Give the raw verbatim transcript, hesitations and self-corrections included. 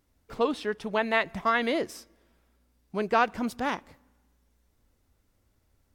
closer to when that time is, when God comes back.